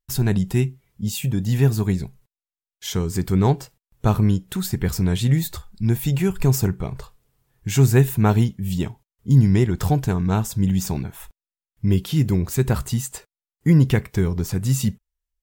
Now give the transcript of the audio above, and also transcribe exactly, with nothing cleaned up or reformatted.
personnalités issues de divers horizons. Chose étonnante, parmi tous ces personnages illustres ne figure qu'un seul peintre, Joseph-Marie Vian, inhumé le trente et un mars mille huit cent neuf. Mais qui est donc cet artiste, unique acteur de sa discipline,